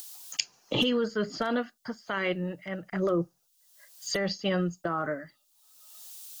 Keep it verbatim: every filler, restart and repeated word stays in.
He was the son of Poseidon and Alope, Circe's daughter.